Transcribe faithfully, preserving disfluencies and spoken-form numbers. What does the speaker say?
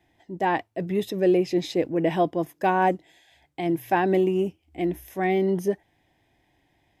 that abusive relationship with the help of God and family and friends.